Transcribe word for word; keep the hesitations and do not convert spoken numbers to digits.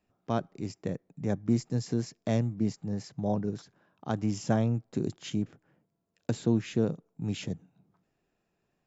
part is that their businesses and business models are designed to achieve a social mission